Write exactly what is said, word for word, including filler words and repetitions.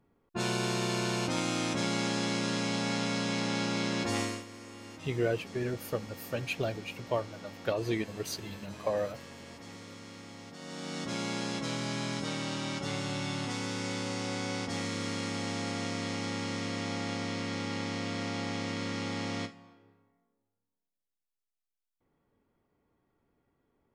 He graduated from the French language department of Gazi University in Ankara.